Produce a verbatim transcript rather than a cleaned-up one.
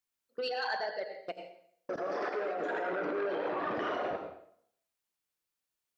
शुक्रिया अदा करते हैं।